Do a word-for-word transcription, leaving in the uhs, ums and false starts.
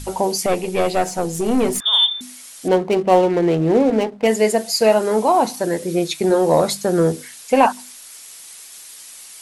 consegue viajar sozinha, não tem problema nenhum, né? Porque às vezes a pessoa ela não gosta, né? Tem gente que não gosta, não, sei lá.